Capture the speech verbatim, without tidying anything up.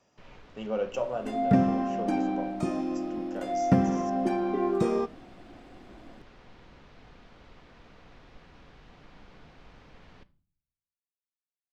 Then you got a job lah, then the show is about these two guys.